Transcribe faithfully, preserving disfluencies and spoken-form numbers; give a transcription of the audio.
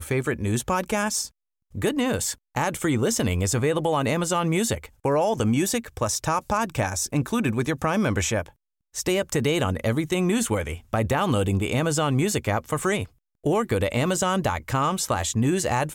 Favorite news podcasts? Good news. Ad-free listening is available on Amazon Music for all the music plus top podcasts included with your Prime membership. Stay up to date on everything newsworthy by downloading the Amazon Music app for free or go to amazon.com slash news ad